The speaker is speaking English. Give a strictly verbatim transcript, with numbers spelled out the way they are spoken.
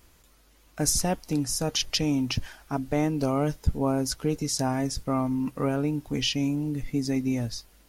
Accepting such change, Abendroth was criticized for relinquishing his ideas.